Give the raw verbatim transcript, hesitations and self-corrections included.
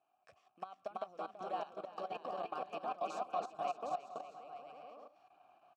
मापदण्डहरु पूरा गरेको मार्गमा असफल भएको